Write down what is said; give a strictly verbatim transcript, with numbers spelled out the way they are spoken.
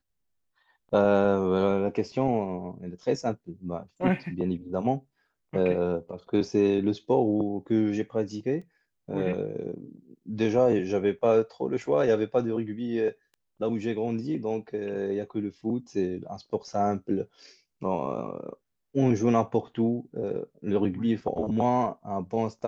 Euh, la question, elle est très simple. Bah, foot, Ouais, bien évidemment, ok. euh, parce que c'est le sport où- que j'ai pratiqué. Oui, Euh, Déjà, j'avais pas trop le choix. Il n'y avait pas de rugby euh, là où j'ai grandi, donc euh, il n'y a que le foot. C'est un sport simple. Non, euh, on joue n'importe où. Euh, le rugby, oui, il faut au moins un bon stade